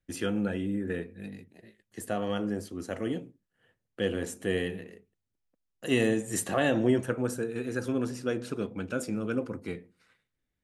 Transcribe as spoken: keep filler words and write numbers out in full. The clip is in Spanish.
condición ahí de, eh, que estaba mal en su desarrollo, pero este, eh, estaba muy enfermo ese, ese asunto, no sé si lo hay visto documental, si no, velo porque